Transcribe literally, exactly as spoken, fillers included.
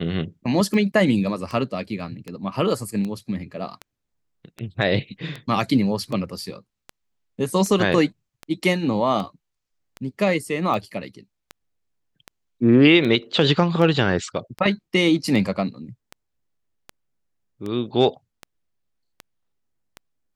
うん、申し込みタイミングがまず春と秋があるんだけど、まあ春はさすがに申し込めへんから、はい。まあ秋に申し込んだとしよう。で、そうすると、はい、いけんのは、にかい生の秋からいける。ええー、めっちゃ時間かかるじゃないですか。最低いちねんかかるのね。すごっ。